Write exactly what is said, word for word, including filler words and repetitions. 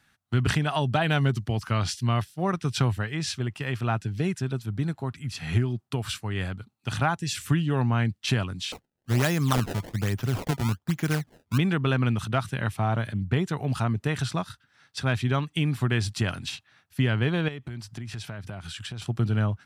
We beginnen al bijna met de podcast, maar voordat het zover is, wil ik je even laten weten dat we binnenkort iets heel tofs voor je hebben. De gratis Free Your Mind Challenge. Wil jij je mindset verbeteren, stoppen met piekeren, minder belemmerende gedachten ervaren en beter omgaan met tegenslag? Schrijf je dan in voor deze challenge via w w w punt driehonderdzesenzestig dagen succesvol punt n l